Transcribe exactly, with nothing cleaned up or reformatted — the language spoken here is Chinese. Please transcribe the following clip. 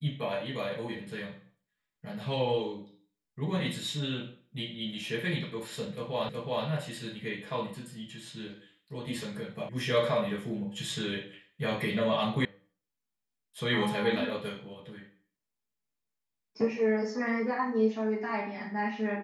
一百一百欧元这样。然后，如果你只是你你你学费你都不省的话的话，那其实你可以靠你自己就是落地生根吧，不需要靠你的父母，就是要给那么昂贵，所以我才会来到德国。对，就是虽然压力稍微大一点，但是